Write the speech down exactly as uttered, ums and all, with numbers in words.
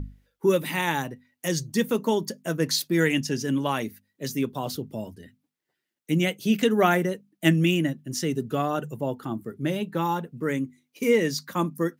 who have had as difficult of experiences in life as the Apostle Paul did. And yet he could write it and mean it and say, the God of all comfort. May God bring his comfort